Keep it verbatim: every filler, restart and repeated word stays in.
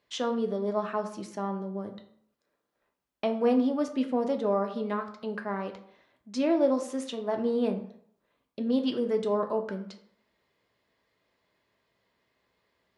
Show me the little house you saw in the wood." And when he was before the door, he knocked and cried, "Dear little sister, let me in." Immediately the door opened.